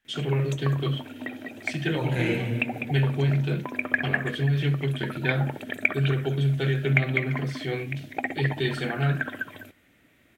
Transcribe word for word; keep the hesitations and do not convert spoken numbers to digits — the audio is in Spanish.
soportando textos. Si te lo okay. me lo cuentas para la próxima sesión, puesto que ya dentro de poco se estaría terminando nuestra sesión este, semanal.